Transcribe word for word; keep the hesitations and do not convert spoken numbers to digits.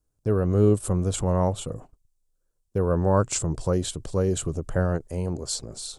They removed from this one also. They were marched from place to place with apparent aimlessness.